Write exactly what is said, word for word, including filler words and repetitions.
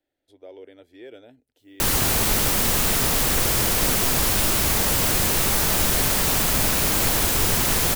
O da Lorena Vieira, né? Que...